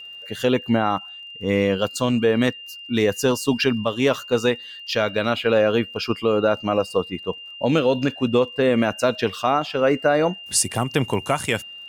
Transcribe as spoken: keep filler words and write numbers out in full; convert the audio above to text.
כחלק מהרצון באמת לייצר סוג של בריח כזה, שההגנה של היריב פשוט לא יודעת מה לעשות איתו. עומר, עוד נקודות מהצד שלך שראית היום? סיכמתם כל כך יפה.